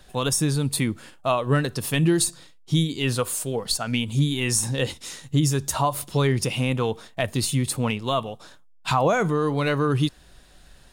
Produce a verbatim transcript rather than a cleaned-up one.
athleticism to uh, run at defenders, he is a force. I mean, he is he's a tough player to handle at this U twenty level. However, whenever he